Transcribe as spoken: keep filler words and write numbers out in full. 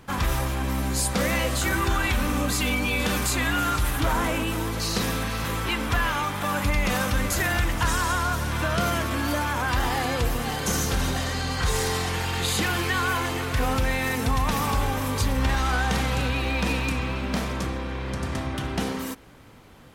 Spread your wings and you took flight. You bound for heaven, turn out the lights. You're not coming home tonight.